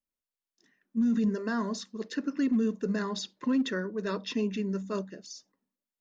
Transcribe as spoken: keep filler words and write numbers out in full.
Moving the mouse will typically move the mouse pointer without changing the focus.